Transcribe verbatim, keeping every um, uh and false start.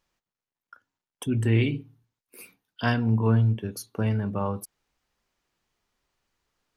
Today, I'm going to explain about